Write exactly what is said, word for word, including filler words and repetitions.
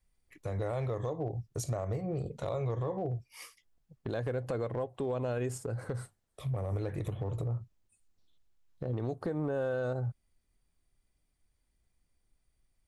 تعالى نجربه، اسمع مني، تعالى نجربه. في الاخر انت جربته وانا لسه. طب انا اعمل لك ايه في الحوار ده بقى؟ يعني ممكن آه،